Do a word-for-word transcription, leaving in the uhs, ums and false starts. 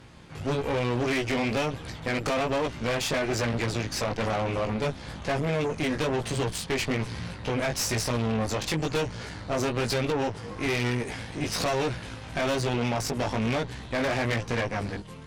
Bu, bu regionda, yəni Qarabağ və Şərqi Zəngəzur iqtisadi rayonlarında təxminən ildə otuz otuz beş min ton ət istehsal olunacaq ki, bu da Azərbaycanda o e, ixalı əvəz olunması baxımından yəni əhəmiyyətli rəqəmdir.